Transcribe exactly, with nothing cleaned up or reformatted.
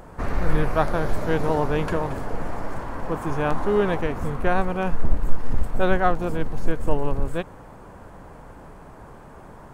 En nu vraagt hij gebeurt wel denken van wat is hij aan het doen en hij kijkt in de camera. Elke auto die passeert zal wel wat denken.